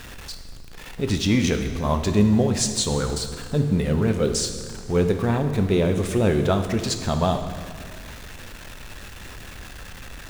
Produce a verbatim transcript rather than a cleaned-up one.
It is usually planted in moist soils and near rivers, where the ground can be overflowed after it has come up.